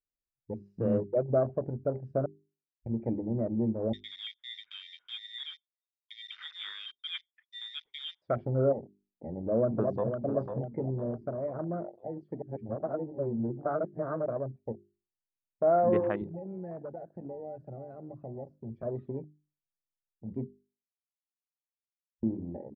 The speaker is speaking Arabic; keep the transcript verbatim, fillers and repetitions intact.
بس آه، امم. جت بقى في فترة تالتة ثانوي، كانوا يكلموني قالوا لي اللي هو عشان هو يعني اللي هو انت بعد ما بالظبط. تخلص ممكن ثانوية عامة عايز في جيش موافق عليك اللي انت عارف ان عمل عمل حر. دي حقيقة. فالمهم بدأت اللي هو ثانوية عامة، خلصت ومش عارف ايه، جيت